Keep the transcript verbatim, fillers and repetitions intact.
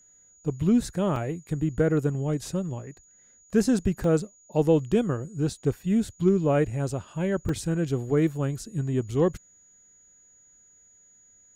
The blue sky can be better than white sunlight. This is because, although dimmer, this diffuse blue light has a higher percentage of wavelengths in the absorption.